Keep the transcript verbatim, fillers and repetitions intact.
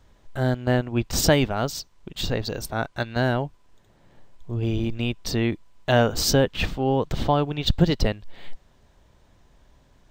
and then we'd save as, which saves it as that, and now we need to uh, search for the file we need to put it in.